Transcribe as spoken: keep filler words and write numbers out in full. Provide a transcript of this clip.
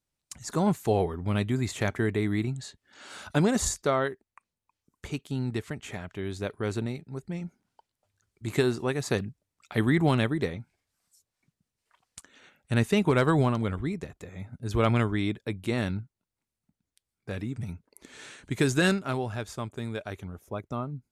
is going forward, when I do these chapter a day readings, I'm going to start picking different chapters that resonate with me. Because, like I said, I read one every day. And I think whatever one I'm going to read that day is what I'm going to read again that evening. Because then I will have something that I can reflect on